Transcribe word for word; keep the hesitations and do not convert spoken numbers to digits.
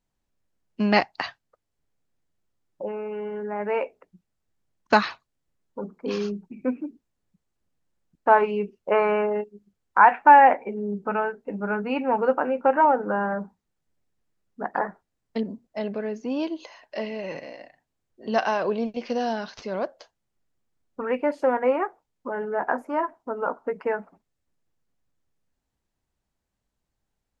ماء. آه نبات. صح. اوكي. طيب آه عارفة البرا... البرازيل موجودة في أنهي قارة ولا لأ؟ الب- البرازيل. آه... لا، قولي لي كده اختيارات. أمريكا الشمالية ولا آسيا ولا أفريقيا؟